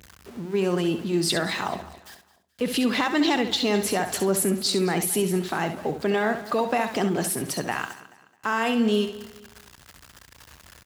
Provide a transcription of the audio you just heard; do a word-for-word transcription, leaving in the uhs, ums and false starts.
really use your help. If you haven't had a chance yet to listen to my season five opener, go back and listen to that. I need